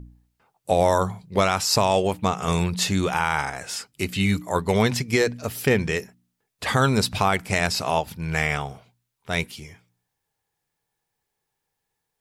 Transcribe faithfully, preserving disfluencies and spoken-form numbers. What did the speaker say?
or what I saw with my own two eyes. If you are going to get offended, turn this podcast off now. Thank you.